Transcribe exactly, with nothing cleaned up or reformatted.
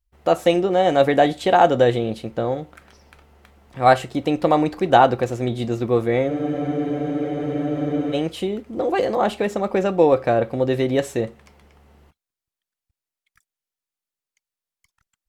tá sendo, né, na verdade, tirada da gente. Então, eu acho que tem que tomar muito cuidado com essas medidas do governo. Realmente, não vai, eu não acho que vai ser uma coisa boa, cara, como deveria ser.